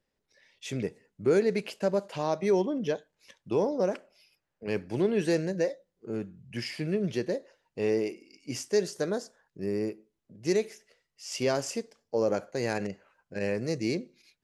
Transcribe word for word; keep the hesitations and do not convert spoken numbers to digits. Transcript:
Şimdi böyle bir kitaba tabi olunca doğal olarak e, bunun üzerine de e, düşününce de e, ister istemez e, direkt siyaset olarak da yani e, ne diyeyim